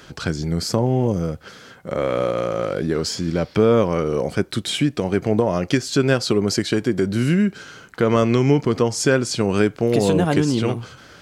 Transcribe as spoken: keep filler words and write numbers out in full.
très innocent. Euh, euh, il y a aussi la peur, euh, en fait, tout de suite, en répondant à un questionnaire sur l'homosexualité, d'être vu comme un homo potentiel si on répond questionnaire aux questions. Anonyme.